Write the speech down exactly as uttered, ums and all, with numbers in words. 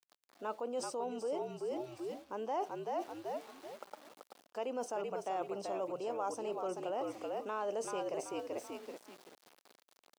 நான் கொஞ்சம் சோம்பு, அந்த அந்த அந்த கறி மசாலா பட்டை அப்படின்னு சொல்லக்கூடிய வாசனை பொருட்களை நான் அதில் சேர்க்குறேன் சேர்க்குறேன் சேர்க்குறேன்